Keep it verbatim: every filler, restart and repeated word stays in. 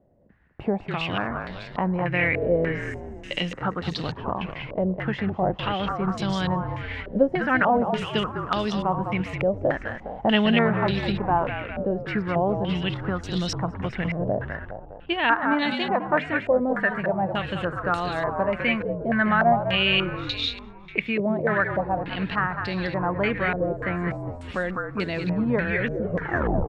pure scholar, and the other is is public intellectual and pushing forward policy and so on. And those things aren't always don't always involve the same skill set. And I wonder how you think about those two roles and which feels the most comfortable to inhabit. Yeah, I mean, I think that first and foremost, I think of myself as a scholar, but I think in the modern age, if you want your work to have an impact and you're going to labor on those things for, you know, years,